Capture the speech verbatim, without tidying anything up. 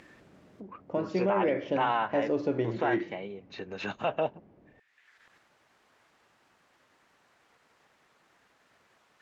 Consumer reaction has also been 不算 great. 便宜，只能说。